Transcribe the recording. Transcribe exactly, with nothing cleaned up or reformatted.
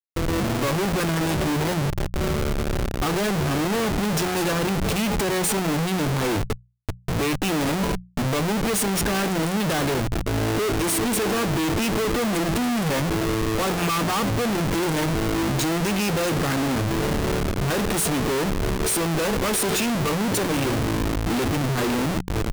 बहू बनाने की है। अगर हमने अपनी जिम्मेदारी ठीक तरह से नहीं निभाई, बेटी में बहू के संस्कार नहीं डाले, तो इसकी सजा बेटी को तो मिलती ही है और माँ बाप को मिलती है जिंदगी भर गाने। हर किसी को सुंदर और सुशील बहू चाहिए, लेकिन भाइयों